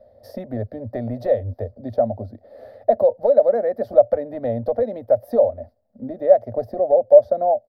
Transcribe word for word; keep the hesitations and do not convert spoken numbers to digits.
flessibile, più intelligente, diciamo così. Ecco, voi lavorerete sull'apprendimento per imitazione. L'idea è che questi robot possano